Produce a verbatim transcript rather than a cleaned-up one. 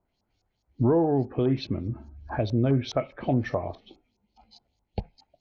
Rural policeman has no such contrast.